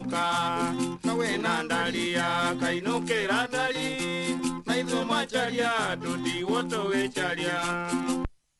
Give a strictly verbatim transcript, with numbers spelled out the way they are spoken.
Kawe nandalia kainokera dali Naizo machalia Dodi woto wechalia